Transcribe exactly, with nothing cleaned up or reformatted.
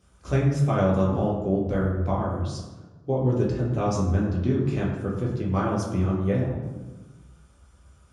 Claims filed on all gold-bearing bars. What were the ten thousand men to do camped for fifty miles beyond Yale?